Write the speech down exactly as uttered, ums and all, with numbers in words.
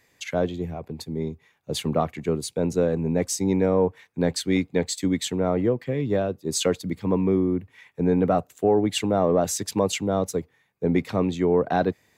Tragedy happened to me. That's from Doctor Joe Dispenza. And the next thing you know, next week, next two weeks from now, you okay? Yeah, it starts to become a mood. And then about four weeks from now, about six months from now, it's like, then becomes your attitude.